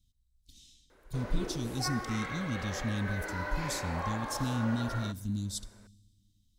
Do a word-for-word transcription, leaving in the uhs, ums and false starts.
Carpaccio isn't the only dish named after a person, though its name might have the most